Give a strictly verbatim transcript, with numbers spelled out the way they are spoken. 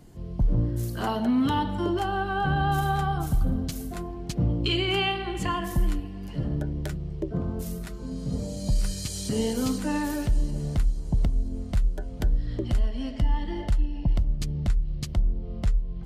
Unlock the lock inside of me. Little bird, have you got a key?